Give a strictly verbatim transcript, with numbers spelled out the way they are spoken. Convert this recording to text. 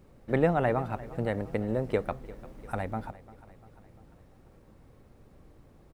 เป็นเรื่องอะไรบ้างครับส่วนใหญ่มันเป็นเรื่องเกี่ยวกับอะไรบ้างครับ